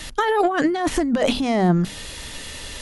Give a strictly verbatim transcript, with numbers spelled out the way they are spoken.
I don't want nothing but him.